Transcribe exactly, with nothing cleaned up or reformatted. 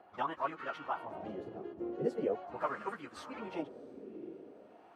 dominant audio production platform for many years to come. In this video, we'll cover an overview of the sweeping new changes.